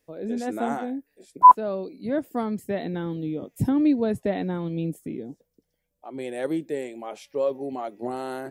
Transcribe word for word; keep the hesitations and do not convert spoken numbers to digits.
Well, isn't it's that not. something? So you're from Staten Island, New York. Tell me what Staten Island means to you. I mean, everything. My struggle, my grind.